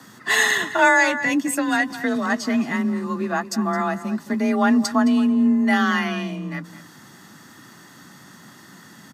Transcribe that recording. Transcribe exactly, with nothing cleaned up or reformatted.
All right, thank you so much for watching, and we will be back tomorrow, I think, for day one twenty-nine.